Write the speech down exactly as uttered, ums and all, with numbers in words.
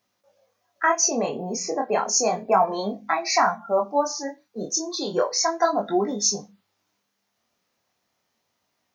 阿契美尼斯的表现表明安尚和波斯已经具有相当的独立性。